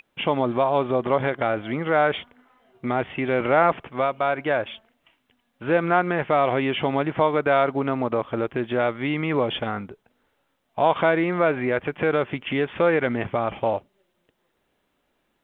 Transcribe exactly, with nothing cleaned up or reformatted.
شمال و آزادراه قزوین رشت، مسیر رفت و برگشت. ضمناً محورهای شمالی فاقد هر گونه مداخلات جوی می باشند. آخرین وضعیت ترافیکی سایر محورها.